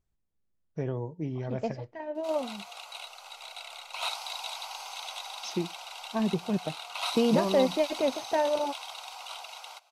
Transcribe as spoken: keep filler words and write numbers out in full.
pero y a Oye, veces eso no. está dos. Sí, Ah, disculpa. Sí, no, no, te no, decía que eso está dos.